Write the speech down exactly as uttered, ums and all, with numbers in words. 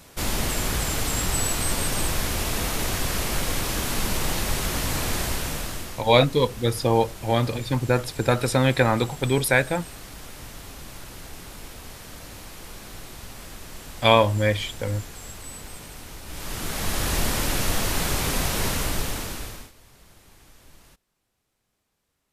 هو انتوا بس هو هو انتوا اصلا في تالتة في تالتة ثانوي كان عندكم حضور ساعتها؟ اه ماشي تمام.